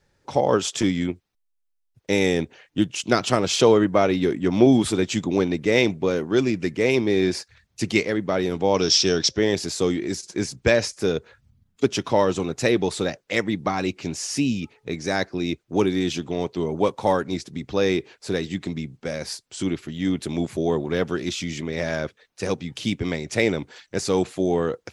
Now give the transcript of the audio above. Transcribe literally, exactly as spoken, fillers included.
cards to you, and you're not trying to show everybody your, your moves so that you can win the game. But really, the game is to get everybody involved to share experiences. So it's it's best to put your cards on the table so that everybody can see exactly what it is you're going through or what card needs to be played so that you can be best suited for you to move forward, whatever issues you may have, to help you keep and maintain them. And so for